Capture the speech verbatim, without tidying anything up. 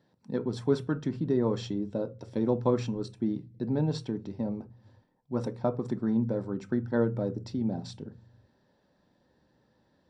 It was whispered to Hideyoshi that the fatal potion was to be administered to him with a cup of the green beverage prepared by the tea master.